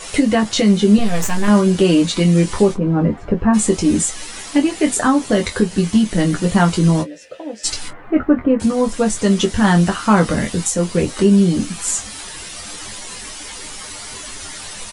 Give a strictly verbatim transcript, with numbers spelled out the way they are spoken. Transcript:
Two Dutch engineers are now engaged in reporting on its capacities, and if its outlet could be deepened without enormous cost, it would give northwestern Japan the harbor it so greatly needs.